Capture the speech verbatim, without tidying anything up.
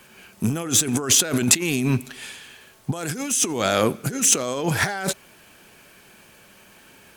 Notice in verse seventeen, but whoso, whoso hath